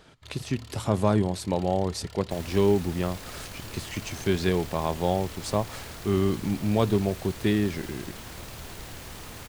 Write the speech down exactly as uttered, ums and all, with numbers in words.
Qu'est-ce que tu travailles en ce moment? C'est quoi ton job? Ou bien qu'est-ce que tu faisais auparavant? Tout ça. Euh, m- moi, de mon côté, je,